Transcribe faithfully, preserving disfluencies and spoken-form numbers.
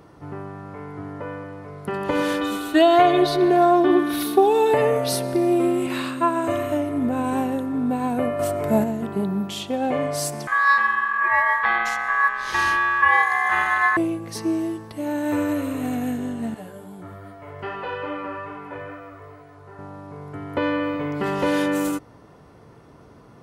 There's no force behind my mouth, but in just brings you down.